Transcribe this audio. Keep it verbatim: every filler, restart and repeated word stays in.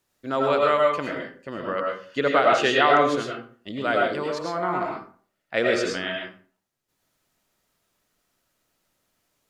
You know what, bro? Come here. Come here, bro. Get up out the chair. Y'all losing. And you like, yo, what's going on? Hey, listen, man.